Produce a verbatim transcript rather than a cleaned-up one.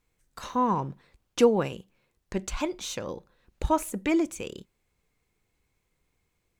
calm, joy, potential, possibility.